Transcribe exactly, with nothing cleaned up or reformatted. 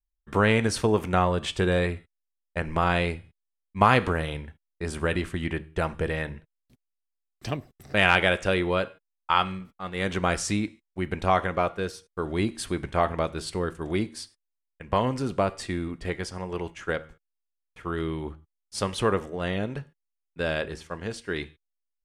brain is full of knowledge today, and my my brain is ready for you to dump it in. Dump. Man, I got to tell you what, I'm on the edge of my seat. We've been talking about this for weeks. We've been talking about this story for weeks. And Bones is about to take us on a little trip through some sort of land that is from history.